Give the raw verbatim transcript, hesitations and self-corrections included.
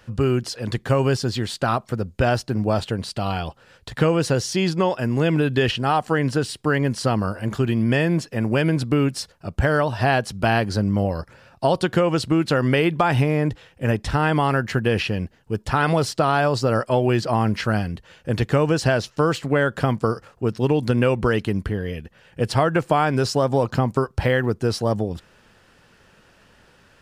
boots and Tecovas is your stop for the best in Western style. Tecovas has seasonal and limited edition offerings this spring and summer, including men's and women's boots, apparel, hats, bags, and more. All Tecovas boots are made by hand in a time-honored tradition with timeless styles that are always on trend. And Tecovas has first wear comfort with little to no break-in period. It's hard to find this level of comfort paired with this level of